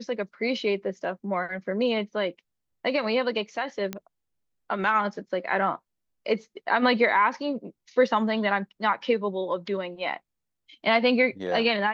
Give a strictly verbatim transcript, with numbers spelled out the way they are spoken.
just like appreciate this stuff more. And for me, it's like, again, when you have like excessive amounts, it's like I don't it's I'm like, you're asking for something that I'm not capable of doing yet. And I think you're yeah. again, that